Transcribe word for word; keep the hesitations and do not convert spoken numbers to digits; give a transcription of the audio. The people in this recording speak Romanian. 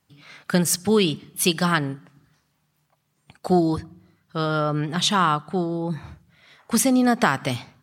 Când spui țigan cu, așa, cu, cu seninătate,